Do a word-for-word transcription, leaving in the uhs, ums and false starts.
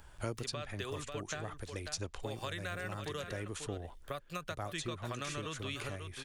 Herbert and Pencroff walked rapidly to the point where they had landed the day before, about two hundred feet from the cave.